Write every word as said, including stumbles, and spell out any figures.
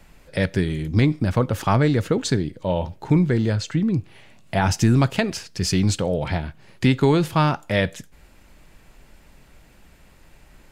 at øh, mængden af folk, der fravælger Flow T V og kun vælger streaming, er steget markant det seneste år her. Det er gået fra, at